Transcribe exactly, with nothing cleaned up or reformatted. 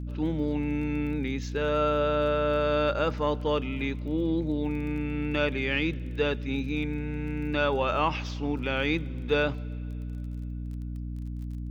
النساء فطلقوهن لعدتهن وأحصوا العدة